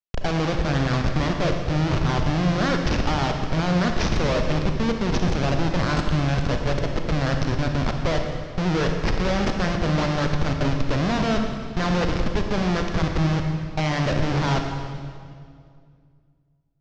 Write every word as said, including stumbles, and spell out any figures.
A little fun announcement that we have new merch up in our merch store. Thank you for your patience. A lot of you have been asking us, like, what's up with the merch? There's nothing up there. We were transferring from one merch company to another. Now we're a particular merch company, and we have